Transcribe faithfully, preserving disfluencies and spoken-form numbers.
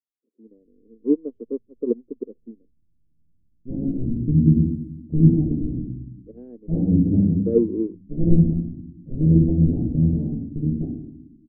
فينا يعني ايه النشاطات مثلا اللي ممكن تبقى فينا يعني زي ايه